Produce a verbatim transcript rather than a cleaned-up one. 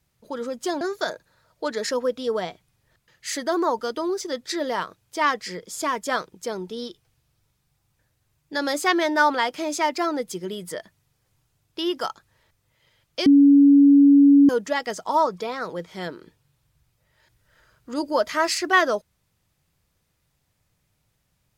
或者说降身份或者社会地位，使得某个东西的质量、价值下降、降低。那么下面呢，我们来看一下这样的几个例子。第一个 ，It will drag us all down with him。如果他失败的